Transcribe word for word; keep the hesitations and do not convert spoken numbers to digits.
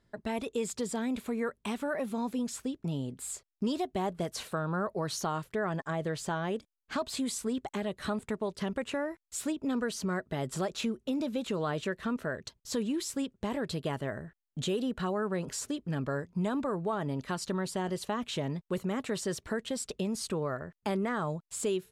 Our bed is designed for your ever-evolving sleep needs. Need a bed that's firmer or softer on either side? Helps you sleep at a comfortable temperature? Sleep Number smart beds let you individualize your comfort, so you sleep better together. J D Power ranks Sleep Number number one in customer satisfaction with mattresses purchased in-store. And now, save